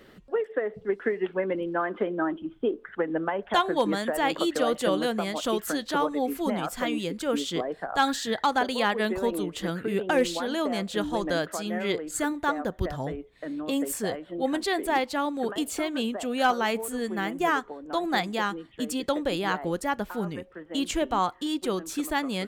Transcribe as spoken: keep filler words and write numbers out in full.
当我们在一九九六年首次招募妇女参与研究时，当时澳大利亚人口组成与二十六年之后的今日相当的不同。因此，我们正在招募一千名主要来自南亚、东南亚以及东北亚国家的妇女，以确保一九七三年